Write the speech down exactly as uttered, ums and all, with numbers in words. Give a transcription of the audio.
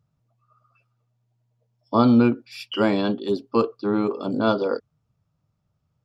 One looped strand is put through another.